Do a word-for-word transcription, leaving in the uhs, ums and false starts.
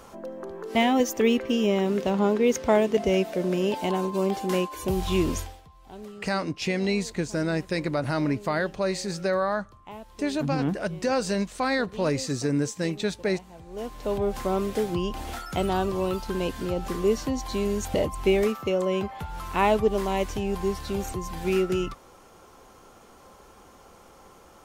Now it's three p m the hungriest part of the day for me, and I'm going to make some juice. I'm counting chimneys because then I think about how many fireplaces there are. There's about mm-hmm. a dozen fireplaces in this thing just based leftover from the week, and I'm going to make me a delicious juice that's very filling. I wouldn't lie to you, this juice is really